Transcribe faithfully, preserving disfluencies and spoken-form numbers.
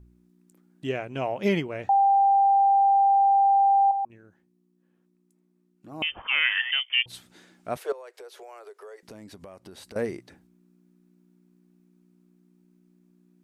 Yeah, no. Anyway. No. I feel like that's one of the great things about this state.